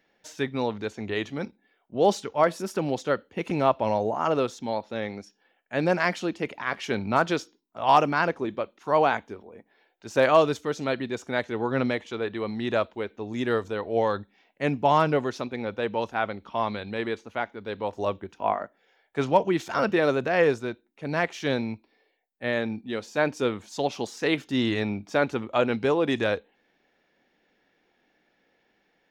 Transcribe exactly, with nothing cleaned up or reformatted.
signal of disengagement, we'll st- our system will start picking up on a lot of those small things and then actually take action, not just automatically, but proactively to say, oh, this person might be disconnected. We're going to make sure they do a meetup with the leader of their org and bond over something that they both have in common. Maybe it's the fact that they both love guitar. Because what we found at the end of the day is that connection and, you know, sense of social safety and sense of an ability to